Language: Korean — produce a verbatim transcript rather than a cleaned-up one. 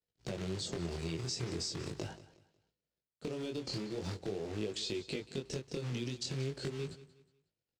다는 소망이 생겼습니다. 그럼에도 불구하고 역시 깨끗했던 유리창에 금이